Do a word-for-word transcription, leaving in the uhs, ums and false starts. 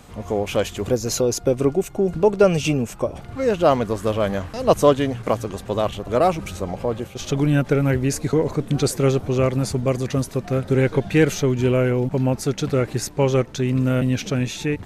Około sześciu. Prezes O S P w Rogówku, Bogdan Zinówko. Wyjeżdżamy do zdarzenia. A na co dzień prace gospodarcze w garażu, przy samochodzie. Szczególnie na terenach wiejskich ochotnicze straże pożarne są bardzo często te, które jako pierwsze udzielają pomocy, czy to jakiś pożar, czy inne nieszczęście.